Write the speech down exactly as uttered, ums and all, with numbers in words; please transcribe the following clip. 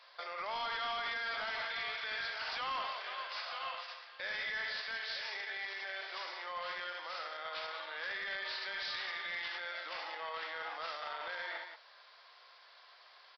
رویای رنگین جان ای عشق شیرین دنیای من ای عشق شیرین دنیای من